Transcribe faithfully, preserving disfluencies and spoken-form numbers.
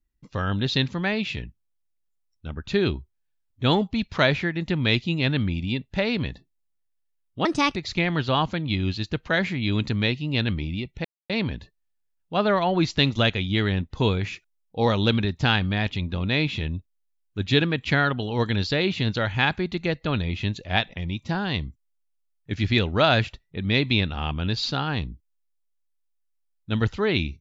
confirm this information. Number two, don't be pressured into making an immediate payment. One tactic scammers often use is to pressure you into making an immediate payment. While there are always things like a year-end push or a limited-time matching donation, legitimate charitable organizations are happy to get donations at any time. If you feel rushed, it may be an ominous sign. Number three,